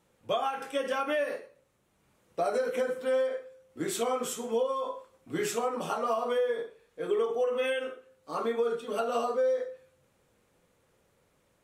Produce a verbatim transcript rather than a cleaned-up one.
বা আটকে যাবে তাদের ক্ষেত্রে ভীষণ শুভ, ভীষণ ভালো হবে। এগুলো করবেন, আমি বলছি ভালো হবে।